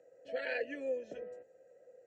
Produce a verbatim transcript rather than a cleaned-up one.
Try usual.